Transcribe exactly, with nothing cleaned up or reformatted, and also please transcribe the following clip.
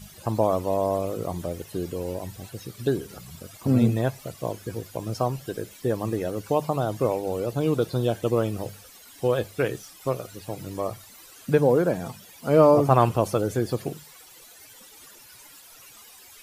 kan bara vara, han behöver tid att anpassa sig till bilen. Han behöver komma mm. in i F F och alltihopa. Men samtidigt, det man lever på att han är bra var ju att han gjorde ett sån jäkla bra inhopp på ett race förra säsongen bara. Det var ju det, ja. Jag... Att han anpassade sig så fort.